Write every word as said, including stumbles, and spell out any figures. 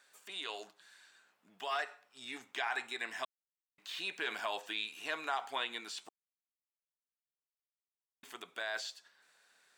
field, but you've got to get him healthy, keep him healthy. Him not playing in the spring for the best.